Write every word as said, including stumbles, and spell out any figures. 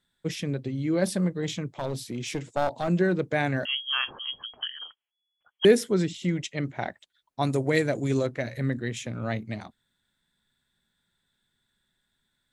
notion that the U S immigration policy should fall under the banner. This was a huge impact on the way that we look at immigration right now.